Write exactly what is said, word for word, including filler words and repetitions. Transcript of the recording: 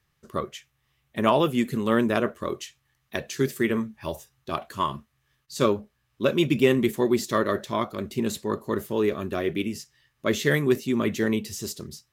approach. And all of you can learn that approach at truth freedom health dot com. So let me begin before we start our talk on Tinospora cordifolia on diabetes by sharing with you my journey to systems,